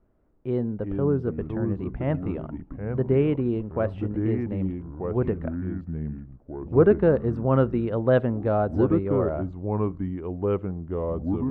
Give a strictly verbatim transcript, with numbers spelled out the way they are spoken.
In the in Pillars of Eternity of pantheon, pantheon, the deity in question deity is named Boudica. Boudica is one of the eleven gods Boudica of Eora. is one of the eleven gods Boudica. of